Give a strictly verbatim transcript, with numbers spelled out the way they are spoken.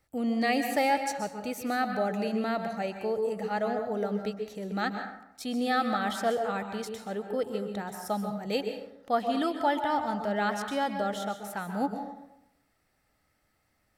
उन्नाइस सय छत्तिसमा बर्लिनमा भएको एघारौँ ओलम्पिक खेलमा चिनियाँ मार्सल आर्टिस्टहरूको एउटा समूहले पहिलोपल्ट अन्तर्राष्ट्रिय दर्शकसामु